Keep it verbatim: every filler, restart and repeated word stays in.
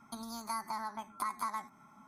নিয়ে যেতে হবে কাঁচা